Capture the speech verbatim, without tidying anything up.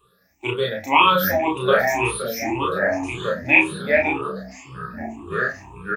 Er binne twa soarten luftsjoersters hjoed, net hearren.